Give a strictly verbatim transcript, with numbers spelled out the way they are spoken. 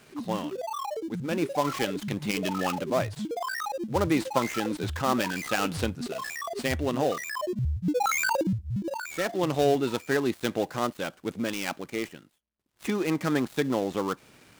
clone, with many functions contained in one device. One of these functions is common in sound synthesis, sample and hold. Sample and hold is a fairly simple concept with many applications. Two incoming signals are